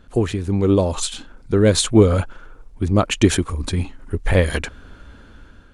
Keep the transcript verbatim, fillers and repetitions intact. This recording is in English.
Forty of them were lost. The rest were, with much difficulty, repaired.